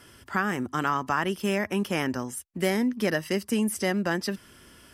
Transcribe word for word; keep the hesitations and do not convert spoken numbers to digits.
Prime on all body care and candles. Then get a fifteen-stem bunch of